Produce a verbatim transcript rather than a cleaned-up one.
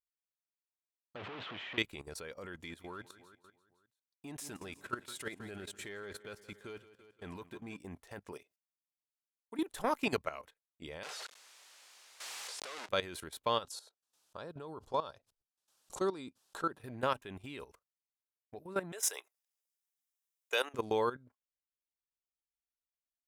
My voice was shaking as I uttered these words. Instantly, Kurt straightened in his chair as best he could and looked at me intently. "What are you talking about?" he asked. Stunned by his response, I had no reply. Clearly, Kurt had not been healed. What was I missing? Then the Lord